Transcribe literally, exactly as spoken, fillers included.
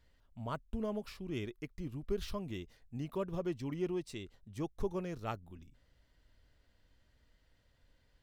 মাট্টু নামক সুরের একটি রূপের সঙ্গে নিকটভাবে জড়িয়ে রয়েছে যক্ষগনের রাগগুলি।